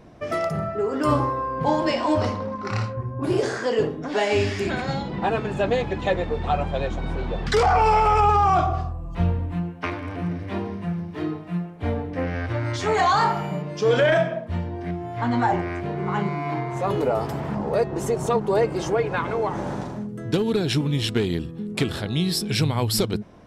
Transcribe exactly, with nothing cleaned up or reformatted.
لولو قومي قومي ويخرب بيتك. انا من زمان كنت حابب اتعرف عليها شخصيا. شو يا؟ شو ليه؟ انا ما قلت معلم سمرة، اوقات بصير صوته هيك شوي نعنوع. دورة جوني جبيل كل خميس جمعة وسبت